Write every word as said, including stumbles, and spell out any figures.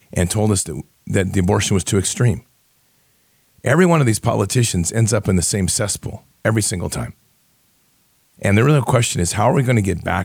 and told us that, that the abortion was too extreme. Every one of these politicians ends up in the same cesspool every single time. And the real question is, how are we going to get back